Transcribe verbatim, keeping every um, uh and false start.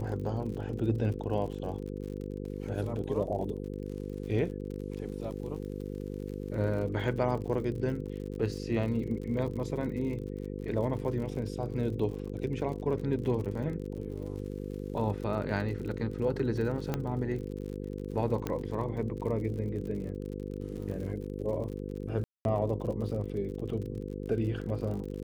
بحبها بحب جدا القراءة بصراحة. بتحب تلعب بحب كده كورة؟ أقعد. إيه؟ بتحب تلعب كورة؟ أه بحب ألعب كورة جدا. بس يعني م- م- مثلا إيه، لو أنا فاضي مثلا الساعة اتنين الظهر أكيد مش هلعب كورة اتنين الظهر، فاهم؟ ايوه. اه فيعني لكن في الوقت اللي زي ده مثلا بعمل إيه؟ بقعد أقرأ. بصراحة بحب القراءة جدا جدا يعني. يعني مم. بحب القراءة. بحب أقعد أقرأ مثلا في كتب تاريخ مثلا،